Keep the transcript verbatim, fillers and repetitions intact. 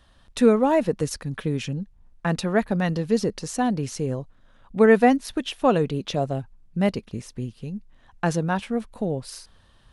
To arrive at this conclusion, and to recommend a visit to Sandyseal, were events which followed each other, medically speaking, as a matter of course.